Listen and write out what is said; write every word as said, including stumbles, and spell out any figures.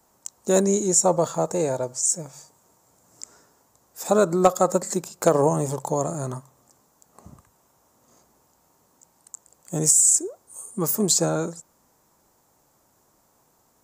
يعني إصابة خطيرة بزاف، فحال هاد اللقطات لي كيكرهوني في الكورة أنا، يعني مفهمتش.